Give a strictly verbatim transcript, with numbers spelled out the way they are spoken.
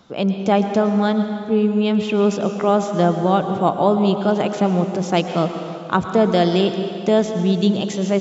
Entitlement premiums rose across the board for all vehicles except motorcycles after the latest bidding exercise